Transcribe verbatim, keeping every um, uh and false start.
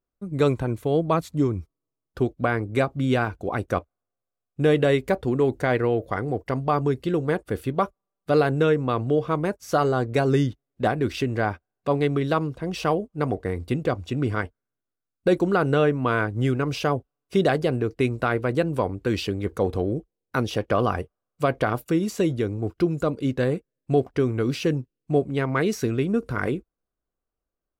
gần thành phố Basjun, thuộc bang Gabia của Ai Cập. Nơi đây cách thủ đô Cairo khoảng một trăm ba mươi ki lô mét về phía bắc và là nơi mà Mohammed Salah Ghali đã được sinh ra vào ngày mười lăm tháng sáu năm một nghìn chín trăm chín mươi hai. Đây cũng là nơi mà nhiều năm sau, khi đã giành được tiền tài và danh vọng từ sự nghiệp cầu thủ, anh sẽ trở lại và trả phí xây dựng một trung tâm y tế, một trường nữ sinh, một nhà máy xử lý nước thải